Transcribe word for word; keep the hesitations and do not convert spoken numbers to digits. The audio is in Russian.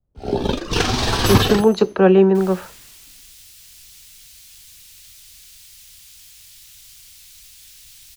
Включи мультик про леммингов.